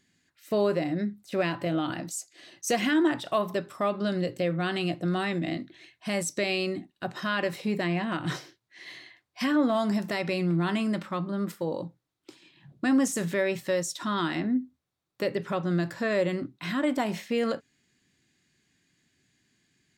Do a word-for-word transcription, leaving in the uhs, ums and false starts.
for them throughout their lives. So how much of the problem that they're running at the moment has been a part of who they are? How long have they been running the problem for? When was the very first time that the problem occurred, and how did they feel it?